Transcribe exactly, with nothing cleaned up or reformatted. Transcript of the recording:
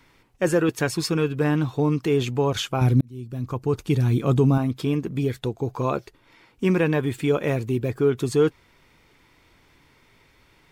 ezerötszázhuszonötben Hont és Bars vármegyékben kapott királyi adományként birtokokat. Imre nevű fia Erdélybe költözött,